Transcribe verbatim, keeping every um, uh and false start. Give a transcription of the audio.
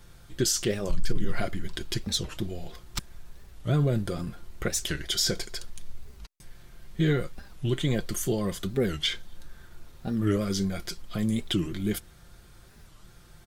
the scale until you're happy with the thickness of the wall. And when done, press Q to set it. Here, looking at the floor of the bridge, I'm realizing that I need to lift